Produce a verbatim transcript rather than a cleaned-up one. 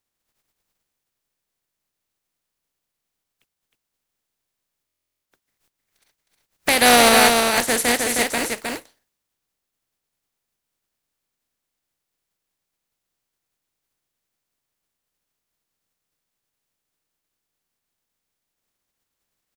Pero haces ejercicio con él.